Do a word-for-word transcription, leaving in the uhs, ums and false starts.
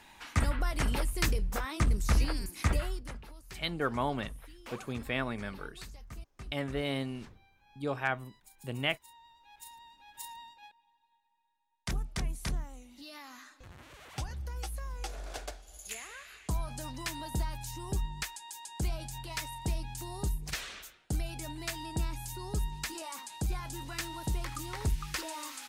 Nobody listen, they buying them streams. Tender moment between family members. And then you'll have the next. What they say. Yeah. What they say. Yeah. All the rumors are true. Fake ass, fake fools. Made a million ass fools. Yeah. Yeah, be running with fake news. Yeah.